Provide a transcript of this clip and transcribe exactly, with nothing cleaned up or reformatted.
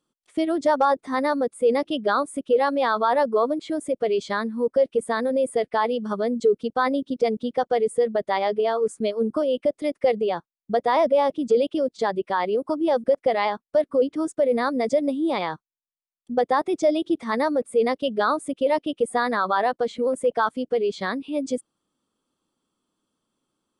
फिरोजाबाद थाना मत्सेना के गांव सिकेरा में आवारा गौवंशों से परेशान होकर किसानों ने सरकारी भवन, जो कि पानी की टंकी का परिसर बताया गया, उसमें उनको एकत्रित कर दिया। बताया गया कि जिले के उच्चाधिकारियों को भी अवगत कराया, पर कोई ठोस परिणाम नजर नहीं आया। बताते चले कि थाना मत्सेना के गांव सिकेरा के किसान आवारा पशुओं से काफी परेशान हैं, जिस